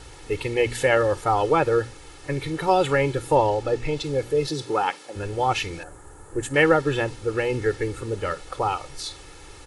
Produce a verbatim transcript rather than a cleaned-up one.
They can make fair or foul weather, and can cause rain to fall by painting their faces black and then washing them, which may represent the rain dripping from the dark clouds.